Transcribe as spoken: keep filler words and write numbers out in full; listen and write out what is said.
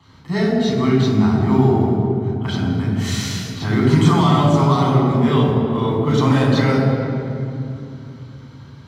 집을 짓나요? 하셨는데, 자, 이거 김초롱 아나운서가 알아볼 건데요. 어, 그 전에 제가